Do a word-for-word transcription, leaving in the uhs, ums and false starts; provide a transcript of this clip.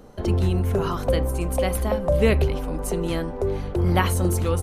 Strategien für Hochzeitsdienstleister wirklich funktionieren. Lass uns los.